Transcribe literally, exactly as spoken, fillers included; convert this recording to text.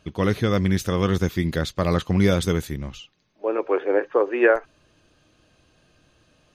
el Colegio de Administradores de Fincas para las comunidades de vecinos? Bueno, pues en estos días